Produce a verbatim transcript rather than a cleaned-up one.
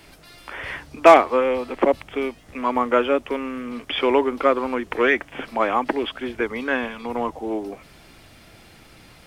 Da, de fapt m-am angajat un psiholog în cadrul unui proiect mai amplu, scris de mine, în urmă cu